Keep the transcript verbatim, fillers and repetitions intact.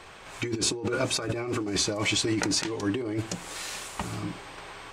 do this a little bit upside down for myself just so you can see what we're doing. Um,